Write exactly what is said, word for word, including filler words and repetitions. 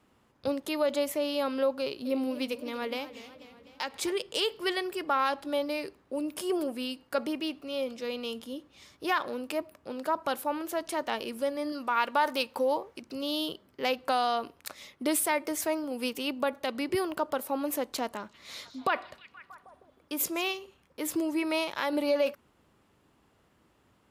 उनकी वजह से ही हम लोग ये मूवी देखने वाले हैं। एक्चुअली एक विलन के बाद मैंने उनकी मूवी कभी भी इतनी एंजॉय नहीं की। या उनके उनका परफॉर्मेंस अच्छा था, इवन इन बार बार देखो इतनी लाइक डिससेटिस्फाइंग मूवी थी, बट तभी भी उनका परफॉर्मेंस अच्छा था। बट इसमें इस मूवी में आई एम रियली